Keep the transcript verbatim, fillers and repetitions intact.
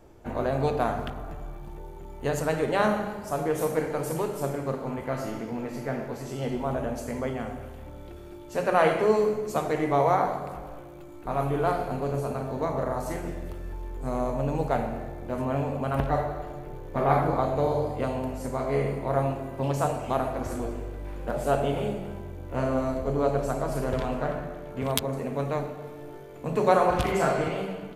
oleh anggota. Ya, selanjutnya sambil sopir tersebut sambil berkomunikasi, dikomunikasikan posisinya di mana dan standby-nya. Setelah itu sampai di bawah, alhamdulillah anggota Sat Narkoba berhasil uh, menemukan dan menangkap pelaku atau yang sebagai orang pemesan barang tersebut. Dan saat ini uh, kedua tersangka sudah diamankan di Mapolres Jeneponto. Untuk barang bukti saat ini